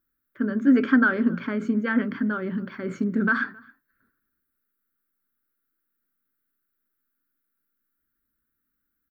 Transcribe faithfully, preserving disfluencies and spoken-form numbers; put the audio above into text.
可能自己看到也很开心，家人看到也很开心，对吧？